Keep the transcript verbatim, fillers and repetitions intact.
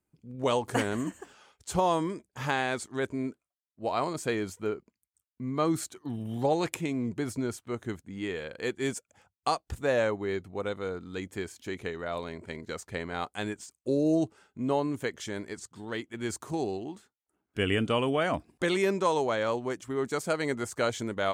welcome. Tom has written what I want to say is the most rollicking business book of the year. It is up there with whatever latest J K Rowling thing just came out, and it's all non-fiction. It's great. It is called Billion Dollar Whale. Billion Dollar Whale, which we were just having a discussion about